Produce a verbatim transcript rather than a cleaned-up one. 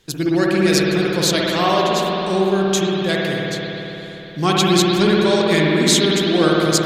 has been working as a clinical psychologist for over two decades. Much of his clinical and research work has